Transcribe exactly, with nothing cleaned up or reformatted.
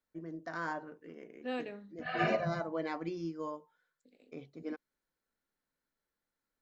alimentar, eh, que Claro. les pudiera dar buen abrigo, Sí. este, que no